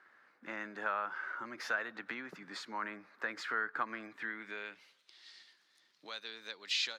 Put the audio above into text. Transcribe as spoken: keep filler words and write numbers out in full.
And uh, I'm excited to be with you this morning. Thanks for coming through the weather that would shut